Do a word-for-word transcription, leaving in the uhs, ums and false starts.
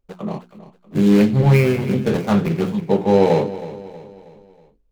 conozco. Y es muy interesante, incluso un poco